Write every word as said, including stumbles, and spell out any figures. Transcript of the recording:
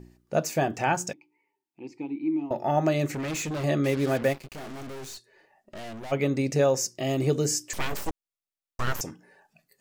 That's fantastic. I just got to email all my information to him, maybe my bank account numbers and login details, and he'll just transfer. Awesome.